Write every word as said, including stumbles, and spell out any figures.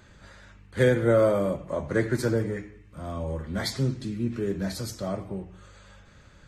फिर ब्रेक पे चले गए और नेशनल टीवी पे नेशनल स्टार को